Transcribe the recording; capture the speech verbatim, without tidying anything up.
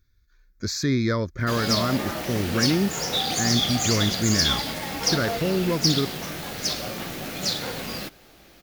The C E O of Paradigm is Paul Rennie, and he joins me now. G'day, Paul. Welcome to the